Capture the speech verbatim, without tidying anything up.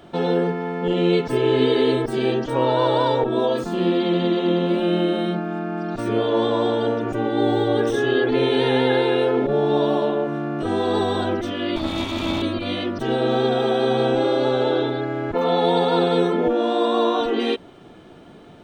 你紧紧常我心，求主指点我的指引验证，看我